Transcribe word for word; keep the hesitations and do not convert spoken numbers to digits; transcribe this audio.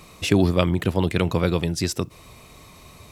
się używam mikrofonu kierunkowego, więc jest to